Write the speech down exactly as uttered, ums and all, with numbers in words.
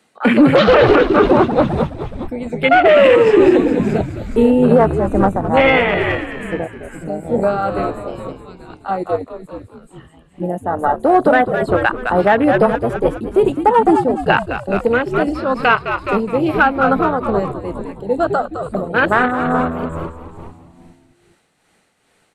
釘付けにいいリアクションしてましたね。さすがですアイドル。皆さんはどう捉えたでしょうか。 I love you と果たして言っていたでしょうか。言ってましたでしょうか。ぜひぜひ反応の方をコメントしていただければと思います。